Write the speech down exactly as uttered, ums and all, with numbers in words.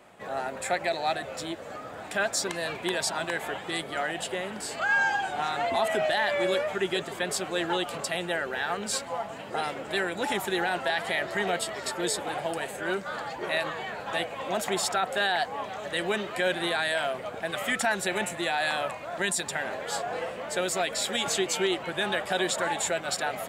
Um, Truck got a lot of deep cuts and then beat us under for big yardage gains. Um, off the bat, we looked pretty good defensively, really contained their arounds. Um, they were looking for the around backhand pretty much exclusively the whole way through. And they, once we stopped that, they wouldn't go to the I O. And the few times they went to the I O were instant turnovers. So it was like sweet, sweet, sweet, but then their cutters started shredding us down.